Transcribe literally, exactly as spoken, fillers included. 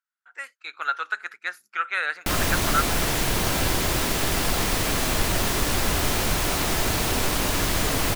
Que con la torta que te quedas, creo que de vez en cuando te quedas con hambre.